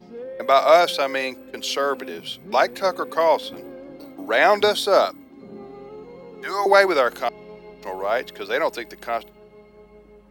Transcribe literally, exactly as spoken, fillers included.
And by us, I mean conservatives, like Tucker Carlson, round us up, do away with our constitutional rights because they don't think the Constitution